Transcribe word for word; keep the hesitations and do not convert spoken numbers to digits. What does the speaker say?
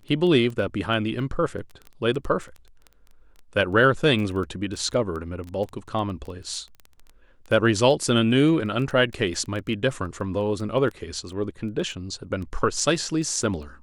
He believed that behind the imperfect lay the perfect, that rare things were to be discovered amid a bulk of commonplace, that results in a new and untried case might be different from those in other cases where the conditions had been precisely similar.